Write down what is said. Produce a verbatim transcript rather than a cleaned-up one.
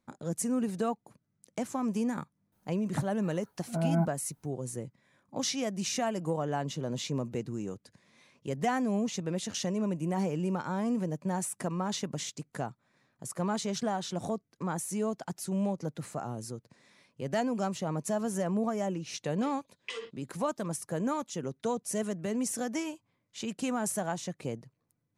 רצינו לבדוק איפה המדינה, האם היא בכלל ממלאת תפקיד בסיפור הזה, או שהיא אדישה לגורלן של הנשים הבדואיות. ידענו שבמשך שנים המדינה העלימה עין ונתנה הסכמה שבשתיקה, הסכמה שיש לה השלכות מעשיות עצומות לתופעה הזאת. ידענו גם שהמצב הזה אמור היה להשתנות בעקבות המסקנות של אותו צוות בין משרדי שהקימה השרה שקד.